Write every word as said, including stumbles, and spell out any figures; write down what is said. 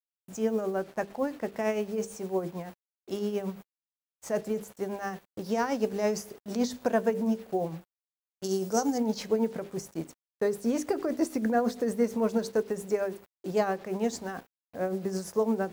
делала такой, какая есть сегодня. И, соответственно, я являюсь лишь проводником. И главное, ничего не пропустить. То есть есть какой-то сигнал, что здесь можно что-то сделать. Я, конечно, безусловно,